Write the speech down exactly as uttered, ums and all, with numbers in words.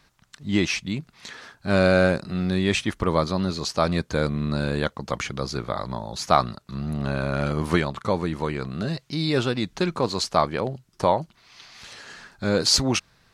jeśli, e, jeśli wprowadzony zostanie ten, jak on tam się nazywa, no, stan e, wyjątkowy i wojenny i jeżeli tylko zostawią to e, służby